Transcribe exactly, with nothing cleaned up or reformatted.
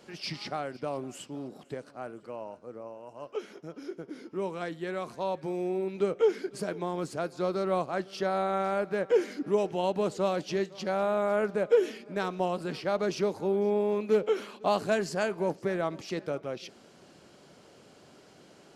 چی کردن سوخت خرگاه را، رقیه را خوابوند، امام سجاده راحت کرد، رباب ساکت کرد، نماز شبشو خوند، آخر سر گفت برم پیش داداش.